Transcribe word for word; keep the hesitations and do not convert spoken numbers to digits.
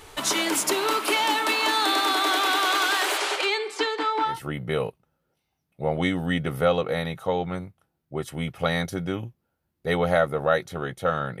It's rebuilt. When we redevelop Annie Coleman, which we plan to do, they will have the right to return